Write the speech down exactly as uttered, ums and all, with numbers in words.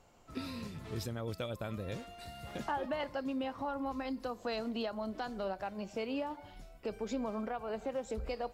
Ese me ha gustado bastante, ¿eh? Alberto, mi mejor momento fue un día montando la carnicería, que pusimos un rabo de cerdo y se quedó